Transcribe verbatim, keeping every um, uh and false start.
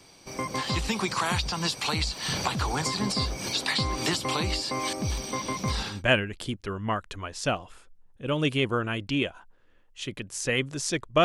You think we crashed on this place by coincidence? Especially this place? Better to keep the remark to myself. It only gave her an idea. She could save the sick bud.